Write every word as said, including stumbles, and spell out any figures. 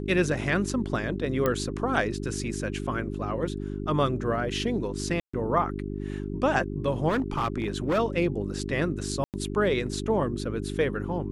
It is a handsome plant, and you are surprised to see such fine flowers among dry shingle, sand, or rock. But the horned poppy is well able to stand the salt spray and storms of its favorite home.